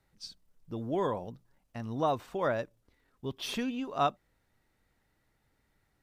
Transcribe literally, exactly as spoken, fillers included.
the world and love for it will chew you up